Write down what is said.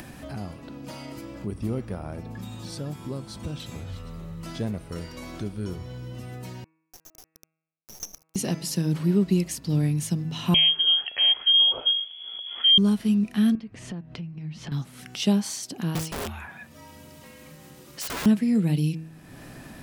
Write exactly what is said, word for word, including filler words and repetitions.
Out with your guide, self-love specialist, Jennifer DeVue. In this episode, we will be exploring some po- loving and accepting yourself just as you are. So whenever you're ready,